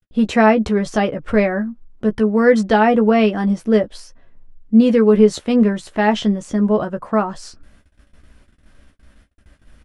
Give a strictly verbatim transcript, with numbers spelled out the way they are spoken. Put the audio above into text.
He tried to recite a prayer, but the words died away on his lips. Neither would his fingers fashion the symbol of a cross.